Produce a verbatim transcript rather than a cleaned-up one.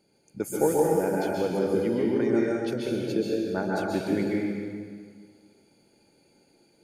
The fourth match was the Euro Championship match between